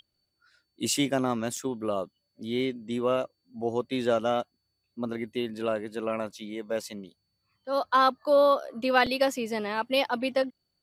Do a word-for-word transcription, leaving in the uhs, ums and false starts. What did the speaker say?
इसी का नाम है शुभ लाभ। ये दीवा बहुत ही ज़्यादा मतलब कि तेल जला के जलाना चाहिए, वैसे नहीं। तो आपको दिवाली का सीज़न है, आपने अभी तक